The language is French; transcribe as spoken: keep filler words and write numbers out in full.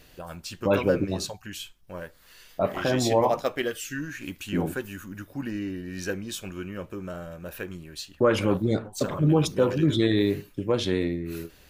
Il y a un petit peu Ouais, quand je vois même, mais bien. sans plus. Ouais. Et Après, j'ai essayé de me moi, rattraper là-dessus, et puis en mm, fait, du, du coup, les, les amis sont devenus un peu ma, ma famille aussi. ouais, je vois Voilà, bien. c'est un Après, moi, je mélange des t'avoue, deux. j'ai, tu vois, j'ai,